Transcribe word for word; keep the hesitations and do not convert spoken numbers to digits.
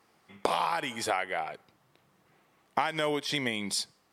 Bodies I got. I know what she means.